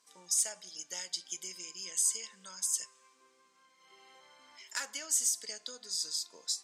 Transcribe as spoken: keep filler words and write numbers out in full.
responsabilidade que deveria ser nossa. Há deuses para todos os gostos.